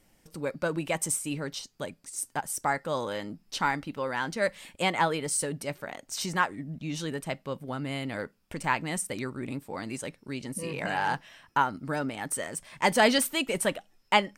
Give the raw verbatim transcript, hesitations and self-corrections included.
but we get to see her ch- like uh, sparkle and charm people around her. And Elliot is so different. She's not usually the type of woman or protagonist that you're rooting for in these like Regency mm-hmm. era um, romances. And so I just think it's like, and